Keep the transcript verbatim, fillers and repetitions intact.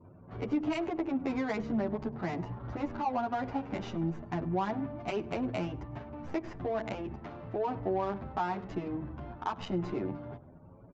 If you can't get the configuration label to print, please call one of our technicians at one eight eight eight, six four eight, four four five two, option two.